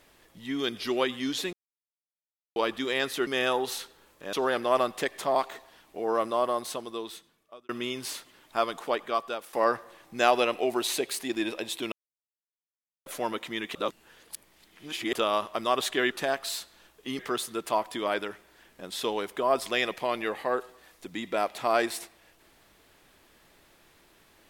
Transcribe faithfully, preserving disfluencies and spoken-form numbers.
you enjoy using. I do answer emails, and sorry I'm not on TikTok, or I'm not on some of those other means. Haven't quite got that far. Now that I'm over sixty, they just, I just do not form of communication. Uh, I'm not a scary text person to talk to either. And so if God's laying upon your heart to be baptized,